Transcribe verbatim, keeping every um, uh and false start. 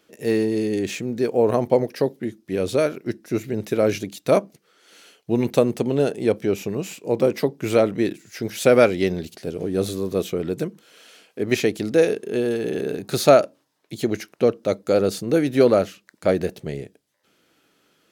Ee, şimdi Orhan Pamuk çok büyük bir yazar. üç yüz bin tirajlı kitap. Bunun tanıtımını yapıyorsunuz. O da çok güzel bir, çünkü sever yenilikleri. O yazıda da söyledim. E, bir şekilde e, kısa iki buçuk dört dakika arasında videolar kaydetmeyi